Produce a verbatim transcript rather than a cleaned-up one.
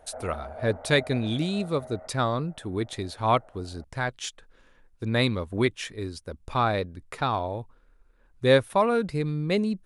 Dijkstra had taken leave of the town to which his heart was attached, the name of which is the Pied Cow, there followed him many